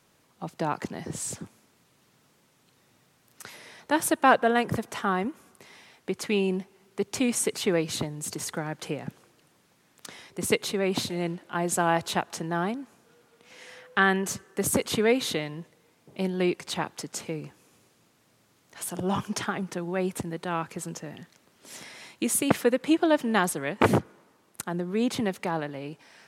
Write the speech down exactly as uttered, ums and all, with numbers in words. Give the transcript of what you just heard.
of darkness. That's about the length of time between the two situations described here. The situation in Isaiah chapter nine and the situation in Luke chapter two. That's a long time to wait in the dark, isn't it? You see, for the people of Nazareth and the region of Galilee,